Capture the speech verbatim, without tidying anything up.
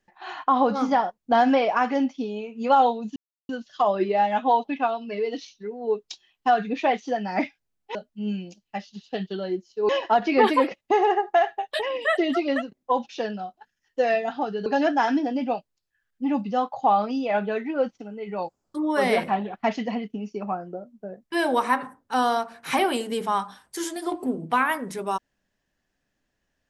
然后就嗯，像南美阿根廷一望无际的草原，然后非常美味的食物，还有这个帅气的男人，嗯，还是很值得一去。啊，这个这个这个这个 option 呢？对，然后我觉得我感觉南美的那种那种比较狂野，然后比较热情的那种，我觉得还对。是还是还是挺喜欢的。对，对，我还呃还有一个地方就是那个古巴，你知道吧？